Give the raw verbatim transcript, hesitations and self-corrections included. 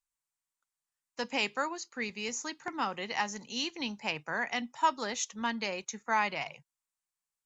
The paper was previously promoted as an evening paper and published Monday to Friday.